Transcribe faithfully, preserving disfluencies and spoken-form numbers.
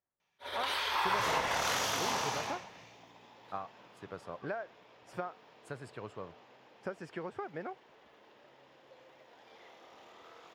Ah, c'est pas ça. Oui, c'est pas ça. Ah, c'est pas ça. Là, enfin... Ça, c'est ce qu'ils reçoivent. Ça, c'est ce qu'ils reçoivent, mais non.